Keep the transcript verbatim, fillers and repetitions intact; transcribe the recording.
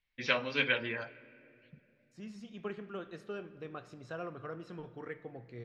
y seamos en realidad. Sí, sí, sí. Y por ejemplo, esto de, de maximizar a lo mejor a mí se me ocurre como que